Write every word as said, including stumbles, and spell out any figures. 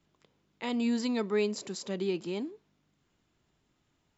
and using your brains to study again.